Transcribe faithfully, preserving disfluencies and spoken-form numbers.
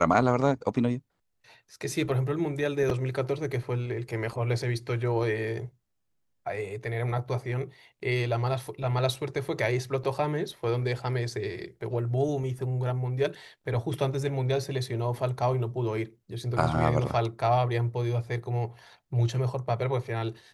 más, la verdad, opino yo. Es que sí, por ejemplo, el Mundial de dos mil catorce, que fue el, el que mejor les he visto yo eh, eh, tener una actuación, eh, la mala, fu- la mala suerte fue que ahí explotó James, fue donde James eh, pegó el boom, hizo un gran Mundial, pero justo antes del Mundial se lesionó Falcao y no pudo ir. Yo siento que si Ah, hubiera ido verdad. Falcao habrían podido hacer como mucho mejor papel, porque al final